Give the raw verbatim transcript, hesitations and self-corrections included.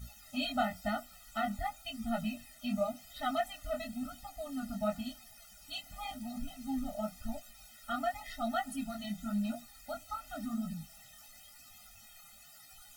এই বার্তা আধ্যাত্মিকভাবে এবং সামাজিকভাবে গুরুত্বপূর্ণ তো বটেই, কিন্তু এর গভীর গূঢ় অর্থ আমাদের সমাজ জীবনের জন্য অত্যন্ত জরুরি।